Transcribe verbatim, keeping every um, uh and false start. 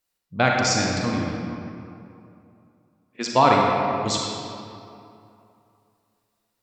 back to San Antonio. His body was